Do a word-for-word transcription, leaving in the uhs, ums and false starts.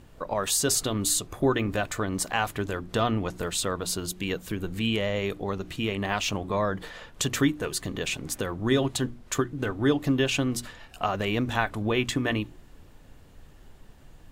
Are systems supporting veterans after they're done with their services, be it through the V A or the P A National Guard, to treat those conditions. They're real, to, tr they're real conditions. Uh, they impact way too many